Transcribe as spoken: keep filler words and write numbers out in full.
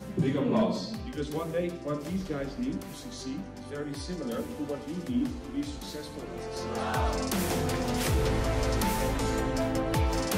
Big applause. Because one day, what these guys need to succeed is very similar to what you need to be successful as a C E O.